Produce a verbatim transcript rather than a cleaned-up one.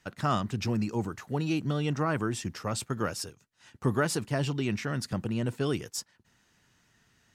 dot com to join the over twenty-eight million drivers who trust Progressive. Progressive Casualty Insurance Company and Affiliates.